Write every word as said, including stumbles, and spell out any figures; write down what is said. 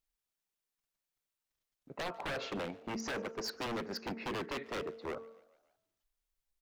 Without questioning, he said what the screen of his computer dictated to him.